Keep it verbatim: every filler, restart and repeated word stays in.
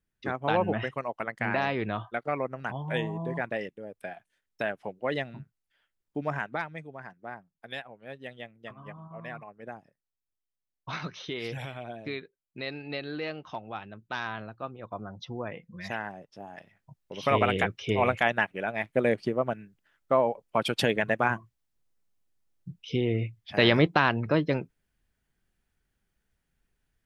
ใช่เพราะว่าผมตันไหมเป็นคนออกกำลังยังกายได้อยู่เนาะแล้วก็ลดน้ำหนัอ๋อกไอ้ด้วยการไดเอทด้วยแต่แต่ผมก็ยังคุมอาหารบ้างไม่คุมอาหารบ้างอันเนี้ยผมยังยังยัอ๋งยังเอาแน่เอาอนอนไม่ได้โอเคใชคือ่เน้นเน้นเรื่องของหวานน้ำตาลแล้วก็มีออกกำลังช่วยถูกไหมใช่ใช่ผมเป็นโอเคคนออกกำลังกายโอเคออกกำลังกายหนักอยู่แล้วไงก็เลยคิดว่ามันก็พอชดเชยกันได้บ้างอ๋อโอเคใช่แต่ยังไม่ตันก็ยัง